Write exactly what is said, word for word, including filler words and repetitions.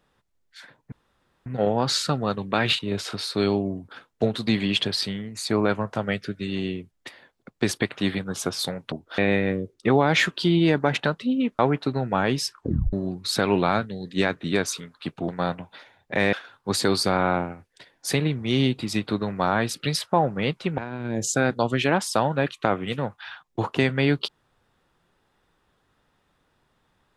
Nossa, mano, baixe essa seu ponto de vista, assim, seu levantamento de perspectiva nesse assunto. É, eu acho que é bastante real e tudo mais o celular no dia a dia, assim, tipo, mano, você usar sem limites e tudo mais, principalmente essa nova geração, né, que tá vindo, porque meio que